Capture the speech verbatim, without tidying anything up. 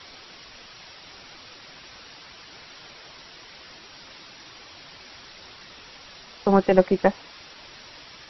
¿Cómo te lo quitas?